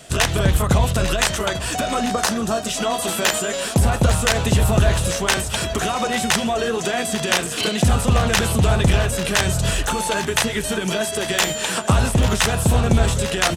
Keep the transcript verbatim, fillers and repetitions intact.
Dreck weg, verkauf dein Dreckstrack. Werd mal lieber clean und halt die Schnauze fett. Zeit, dass du endlich hier verreckst, du Schwanz. Begrabe dich und tu mal little dancey dance. Denn ich tanz so lange, bis du deine Grenzen kennst. Größter L B C geht zu dem Rest der Gang. Alles nur geschwätzt von dem Möchtegern.